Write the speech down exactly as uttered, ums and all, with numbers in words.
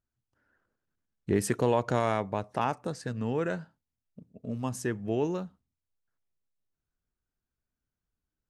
E aí você coloca a batata, cenoura, uma cebola.